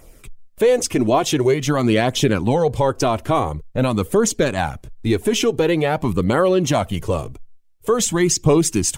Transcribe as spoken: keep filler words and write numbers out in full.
Fans can watch and wager on the action at Laurel Park dot com and on the First Bet app, the official betting app of the Maryland Jockey Club. First race post is